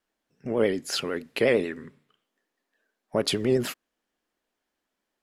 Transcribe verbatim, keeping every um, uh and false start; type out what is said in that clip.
Wait, through a game? What do you mean?